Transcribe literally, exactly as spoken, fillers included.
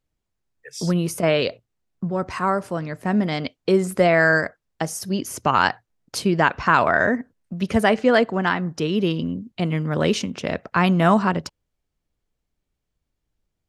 Yes. When you say more powerful and you're feminine, is there a sweet spot to that power? Because I feel like when I'm dating and in relationship, I know how to t-